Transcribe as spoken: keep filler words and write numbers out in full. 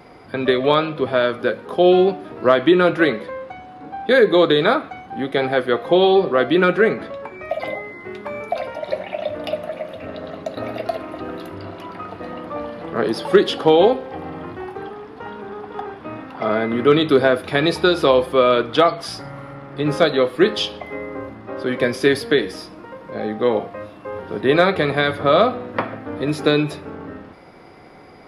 and they want to have that cold Ribena drink. Here you go, Dana. You can have your cold Ribena drink. Right, it's fridge cold, and you don't need to have canisters of uh, jugs inside your fridge, so you can save space. There you go. So Dana can have her instant